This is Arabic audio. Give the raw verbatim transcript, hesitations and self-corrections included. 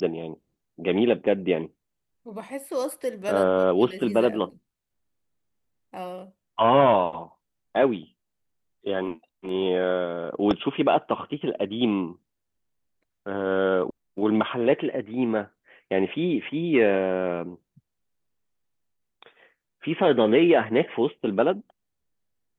يعني جميلة بجد يعني. وبحس وسط البلد آه برضه وسط لذيذة البلد لط... قوي. اه. اه قوي يعني. آه وتشوفي بقى التخطيط القديم، آه والمحلات القديمة. يعني في في آه في صيدلية هناك في وسط البلد،